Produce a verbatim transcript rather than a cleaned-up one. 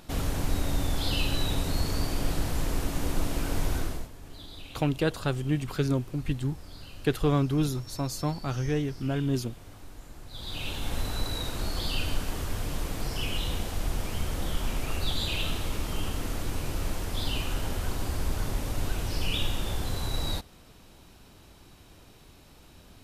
trente-quatre avenue du Président Pompidou, quatre-vingt-douze, cinq cents à Rueil-Malmaison.